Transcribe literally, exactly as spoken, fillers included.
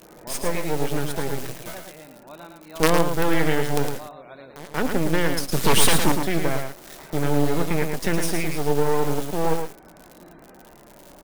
state where there's no state income tax. Where all the billionaires live. I'm convinced that there's something to that. You know, when you're looking at the Tennessees of the world and the four